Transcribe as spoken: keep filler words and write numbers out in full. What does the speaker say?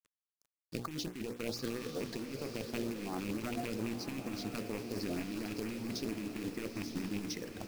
È concepito per essere ottenuto per falli umani durante la demolizione consultato l'occasione mediante un indice di impeditivo consiglio di ricerca.